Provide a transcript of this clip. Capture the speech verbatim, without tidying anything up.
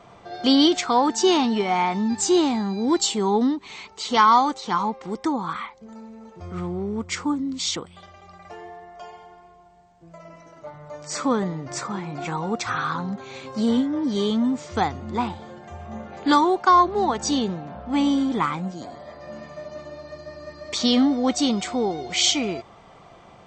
离愁渐远渐无穷，条条不断如春水。寸寸柔肠，盈盈粉泪，楼高莫近危阑倚。平无尽处是